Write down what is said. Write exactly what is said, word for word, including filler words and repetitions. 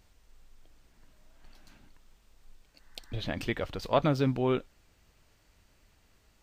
Durch einen Klick auf das Ordnersymbol